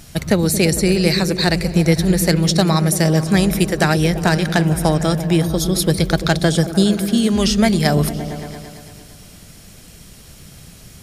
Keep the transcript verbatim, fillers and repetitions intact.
المكتب السياسي لحزب حركة نداء تونس المجتمع مساء الاثنين في تداعيات تعليق المفاوضات بخصوص وثيقة قرطاج اثنين في مجملها وفق